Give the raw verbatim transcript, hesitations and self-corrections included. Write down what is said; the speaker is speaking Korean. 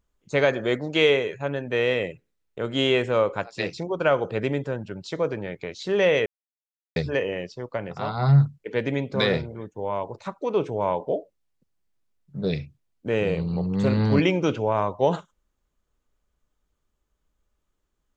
제가 이제 외국에 사는데 여기에서 같이 네. 친구들하고 배드민턴 좀 치거든요. 이렇게 실내 네. 실내 예, 체육관에서 아, 네. 배드민턴도 좋아하고 탁구도 좋아하고 네. 네, 뭐 저는 음, 볼링도 좋아하고